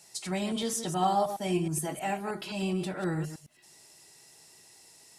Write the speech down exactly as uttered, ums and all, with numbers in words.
strangest of all things that ever came to earth.